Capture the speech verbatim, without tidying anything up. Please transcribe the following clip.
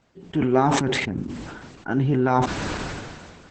to laugh at him, and he laughed.